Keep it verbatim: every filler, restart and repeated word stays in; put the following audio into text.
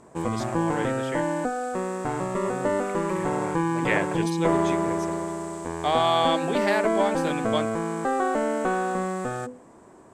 for the school already this year. Yeah, just what did you guys have? Um, we had a bunch, then a bunch.